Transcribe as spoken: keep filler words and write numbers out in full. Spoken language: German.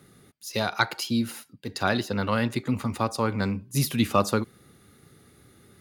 sehr aktiv beteiligt an der Neuentwicklung von Fahrzeugen, dann siehst du die Fahrzeuge